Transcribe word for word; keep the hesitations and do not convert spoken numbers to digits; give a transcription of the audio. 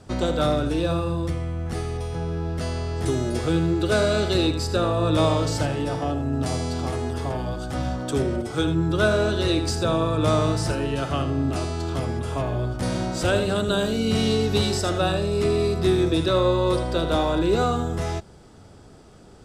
to hundre riksdaler, sier han at han har. To hundre riksdaler, sier han at han har. Sier han nei, vis han vei, du min dotter Dahlia.